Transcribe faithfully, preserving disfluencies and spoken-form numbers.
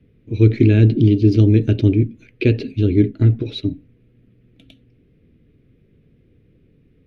Reculade, il est désormais attendu à quatre virgule un pour cent.